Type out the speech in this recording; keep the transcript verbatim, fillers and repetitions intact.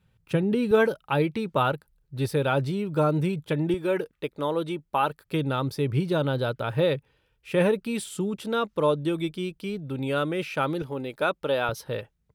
Chandigarh IT park, जिसे Rajiv Gandhi Chandigarh technology park के नाम से भी जाना जाता है, शहर की सूचना प्रौद्योगिकी की दुनिया में शामिल होने का प्रयास है।